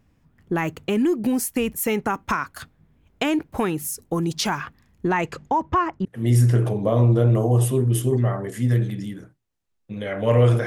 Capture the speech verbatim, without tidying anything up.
like Enugu State Center Park, endpoints Onitsha, like Upper. ميزة الكومباوند ده ان هو سور بسور مع مفيدة الجديدة، ان عمارة واخدة